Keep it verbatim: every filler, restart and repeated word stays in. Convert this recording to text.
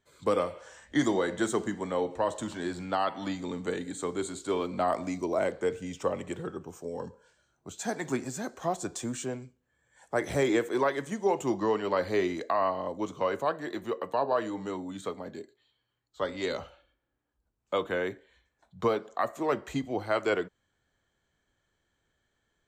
But uh, either way, just so people know, prostitution is not legal in Vegas. So this is still a not legal act that he's trying to get her to perform. Which technically, is that prostitution? Like, hey, if like if you go up to a girl and you're like, hey, uh, what's it called? If I get if if I buy you a meal, will you suck my dick? It's like, yeah, okay. But I feel like people have that.